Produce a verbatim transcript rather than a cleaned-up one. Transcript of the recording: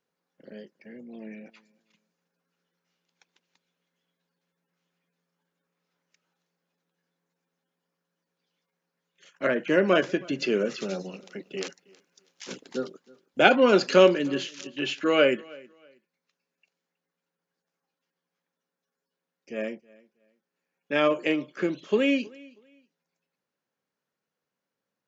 Alright, Jeremiah. Alright, Jeremiah fifty-two, that's what I want right there. Babylon has come and des destroyed. Okay. Now, in complete